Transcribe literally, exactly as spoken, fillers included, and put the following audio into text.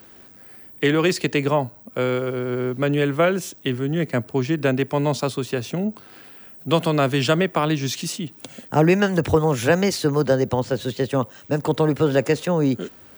Et le risque était grand. Euh, Manuel Valls est venu avec un projet d'indépendance association dont on n'avait jamais parlé jusqu'ici. Alors lui-même ne prononce jamais ce mot d'indépendance association. Même quand on lui pose la question, il,